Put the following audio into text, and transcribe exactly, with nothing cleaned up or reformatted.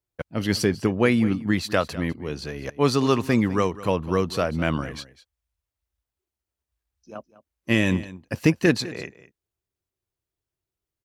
I was going to say, the way you reached out to me was a was a little thing you wrote called Roadside Memories. Yep. And I think that's,